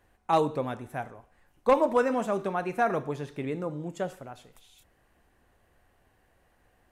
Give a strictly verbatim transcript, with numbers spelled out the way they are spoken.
automatizarlo. ¿Cómo podemos automatizarlo? Pues escribiendo muchas frases.